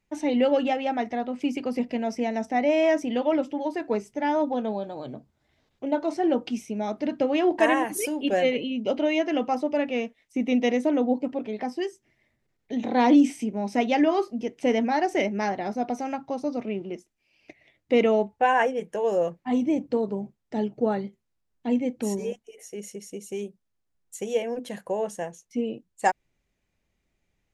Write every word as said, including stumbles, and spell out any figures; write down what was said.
y luego ya había maltrato físico si es que no hacían las tareas y luego los tuvo secuestrados. Bueno, bueno, bueno. Una cosa loquísima. Otro- te voy a buscar el Ah, nombre y, súper. te- y otro día te lo paso para que si te interesa lo busques porque el caso es rarísimo. O sea, ya luego ya- se desmadra, se desmadra. O sea, pasan unas cosas horribles. Pero Pa, hay de todo. hay de todo, tal cual. Hay de Sí, todo. sí, sí, sí, sí. Sí, hay muchas cosas. Sí.